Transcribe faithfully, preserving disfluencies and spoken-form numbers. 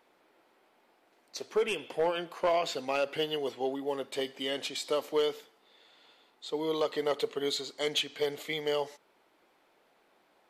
It's a pretty important cross, in my opinion, with what we want to take the Enchi stuff with. So we were lucky enough to produce this Enchi pin female.